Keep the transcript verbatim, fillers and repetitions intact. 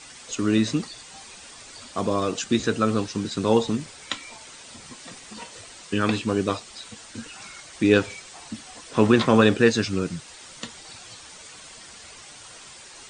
zu releasen. Aber das Spiel ist jetzt langsam schon ein bisschen draußen. Wir haben sich mal gedacht, wir probieren es mal bei den PlayStation-Leuten.